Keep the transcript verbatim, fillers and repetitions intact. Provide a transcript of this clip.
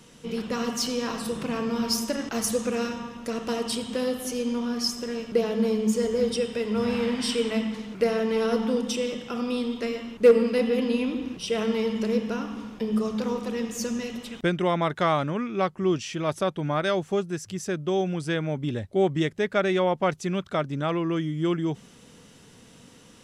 Meditație asupra noastră, asupra capacității noastre de a ne înțelege pe noi înșine, de a ne aduce aminte de unde venim și a ne întreba încotro vrem să mergem. Pentru a marca anul, la Cluj și la Satul Mare au fost deschise două muzee mobile, cu obiecte care i-au aparținut cardinalului Iuliu